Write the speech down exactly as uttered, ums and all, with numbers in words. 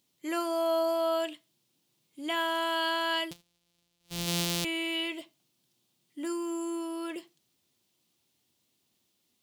lol, lal, lul, lul.